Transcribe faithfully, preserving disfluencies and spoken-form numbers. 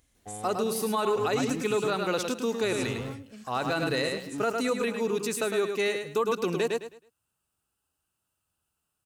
ಅದು ಸುಮಾರು ಐದು ಕಿಲೋಗ್ರಾಂಗಳಷ್ಟು ತೂಕ ಇರಲಿ. ಹಾಗಂದ್ರೆ ಪ್ರತಿಯೊಬ್ಬರಿಗೂ ರುಚಿ ಸವಿಯೋಕೆ ದೊಡ್ಡ ತುಂಡೆ